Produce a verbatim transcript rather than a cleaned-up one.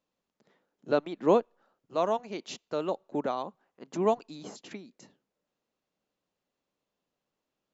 Lermit Road, Lorong H Telok Kurau and Jurong East Street.